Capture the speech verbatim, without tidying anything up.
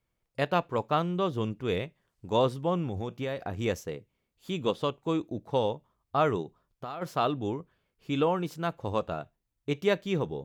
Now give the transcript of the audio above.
এটা প্ৰকাণ্ড জন্তুৱে গছ-বন মহতিয়াই আহি আছে সি গছতকৈ ওখ আৰু তাৰ ছালবোৰ শিলৰ নিচিনা খহটা এতিয়া কি হব